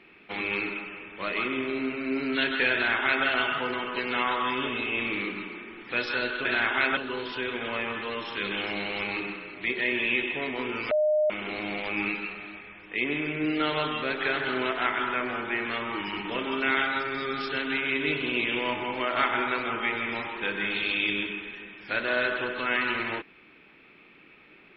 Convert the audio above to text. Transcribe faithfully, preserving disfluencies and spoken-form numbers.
وإنك لعلى خلق عظيم فستبصر ويبصرون بأيكم المأمون إن ربك هو أعلم بمن ضل عن سبيله وهو أعلم بالمهتدين فلا تطع